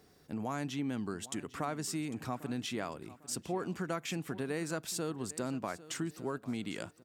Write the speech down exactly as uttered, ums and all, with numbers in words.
and Y and G members due to privacy and confidentiality. Support and production for today's episode was done by Truthwork Media.